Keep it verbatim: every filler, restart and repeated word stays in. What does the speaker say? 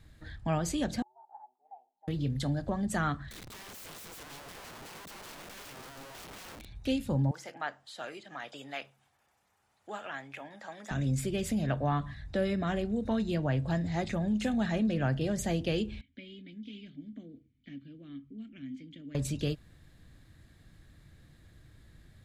俄羅斯入侵最嚴重嘅轟炸，幾乎冇食物、水同埋電力。烏克蘭總統澤連斯基星期六話，對馬里烏波爾嘅圍困係一種將會喺未來幾個世紀被銘記嘅恐怖，但係佢話烏克蘭正在為自己